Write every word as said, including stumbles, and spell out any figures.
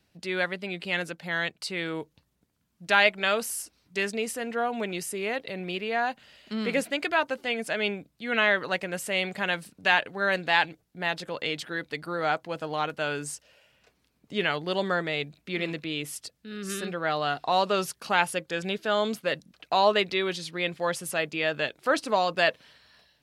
do everything you can as a parent to diagnose Disney syndrome when you see it in media. Mm. Because think about the things, I mean, you and I are like in the same kind of that, we're in that magical age group that grew up with a lot of those, you know, Little Mermaid, Beauty and the Beast, mm-hmm. Cinderella, all those classic Disney films that all they do is just reinforce this idea that, first of all, that